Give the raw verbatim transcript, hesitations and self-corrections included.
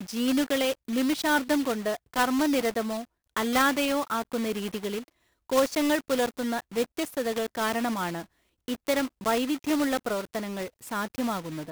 ജീനുകളെ നിമിഷാർദ്ധം കൊണ്ട് കർമ്മനിരതമോ അല്ലാതെയോ ആക്കുന്ന രീതികളിൽ കോശങ്ങൾ പുലർത്തുന്ന വ്യത്യസ്തതകൾ കാരണമാണ് ഇത്തരം വൈവിധ്യമുള്ള പ്രവർത്തനങ്ങൾ സാധ്യമാകുന്നത്.